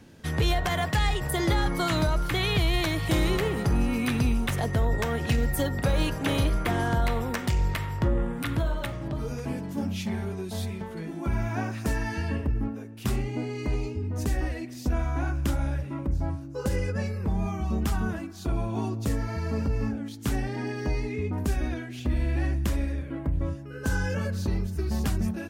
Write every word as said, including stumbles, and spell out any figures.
Be a better fight to love her up, please. I don't want you to break me down. But won't share the secret when the king takes sides, leaving moral mind soldiers take their share. Nighthawk seems to sense that